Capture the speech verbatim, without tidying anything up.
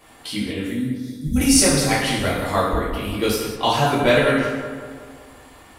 cute interview. What he said was actually rather heartbreaking. He goes, I'll have a better